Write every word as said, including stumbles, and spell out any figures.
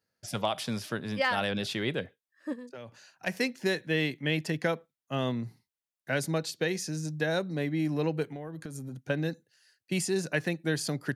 of options for is yeah. not an issue either. So I think that they may take up um, as much space as the Deb, maybe a little bit more because of the dependent pieces. I think there's some critique